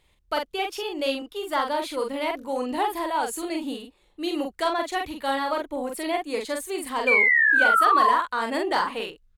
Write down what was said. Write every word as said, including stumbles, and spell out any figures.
पत्त्याची नेमकी जागा शोधण्यात गोंधळ झाला असूनही मी मुक्कामाच्या ठिकाणावर पोहोचण्यात यशस्वी झालो याचा मला आनंद आहे.